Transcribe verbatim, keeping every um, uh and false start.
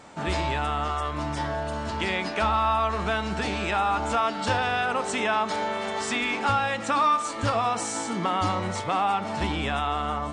Si aitos dos mans par triam.